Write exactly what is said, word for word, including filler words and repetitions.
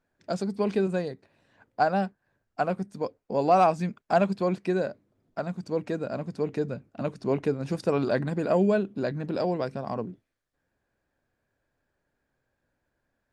انا كنت بقول كده زيك. انا انا كنت ب... والله العظيم انا كنت بقول كده. انا كنت بقول كده انا كنت بقول كده انا كنت بقول كده انا شفت الاجنبي الاول، الاجنبي الاول بعد كده العربي.